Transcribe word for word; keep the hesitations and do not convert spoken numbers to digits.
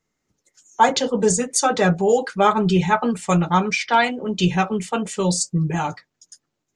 Weitere Besitzer der Burg waren die Herren von Ramstein und die Herren von Fürstenberg.